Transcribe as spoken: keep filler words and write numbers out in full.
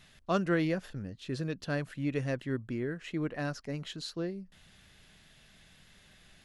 Andrei Yefimych, isn't it time for you to have your beer? She would ask anxiously.